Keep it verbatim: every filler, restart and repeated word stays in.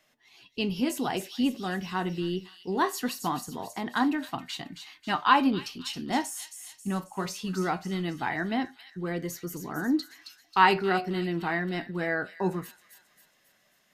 In his life, he'd learned how to be less responsible and underfunction. Now, I didn't teach him this. You know, of course, he grew up in an environment where this was learned. I grew up in an environment where over